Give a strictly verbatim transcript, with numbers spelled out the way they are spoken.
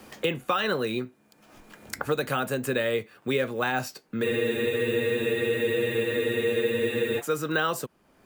And finally, for the content today, we have last minute as of now. So